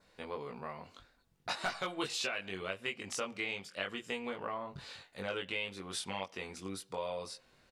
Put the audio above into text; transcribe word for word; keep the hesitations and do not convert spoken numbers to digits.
And what went wrong? I wish I knew. I think in some games everything went wrong. In other games it was small things, loose balls,